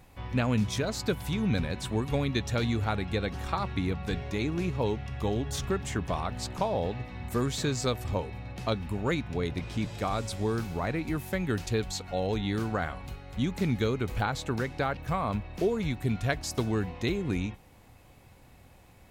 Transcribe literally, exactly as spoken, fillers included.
Now, in just a few minutes, we're going to tell you how to get a copy of the Daily Hope Gold Scripture Box called Verses of Hope, a great way to keep God's Word right at your fingertips all year round. You can go to pastor rick dot com or you can text the word daily